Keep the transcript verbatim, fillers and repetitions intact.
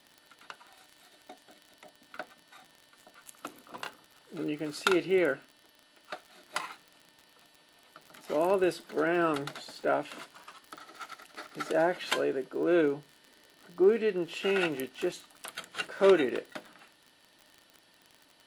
And you can see it here. So all this brown stuff is actually the glue. The glue didn't change, it just coated it.